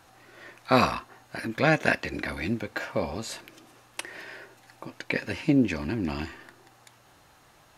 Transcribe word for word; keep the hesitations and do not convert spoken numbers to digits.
Ah, I'm glad that didn't go in, because I've got to get the hinge on, haven't I?